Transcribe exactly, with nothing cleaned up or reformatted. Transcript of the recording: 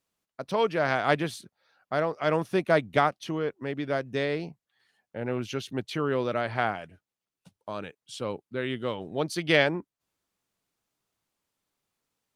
I told you I had, I just, I don't, I don't think I got to it maybe that day, and it was just material that I had on it. So there you go. Once again,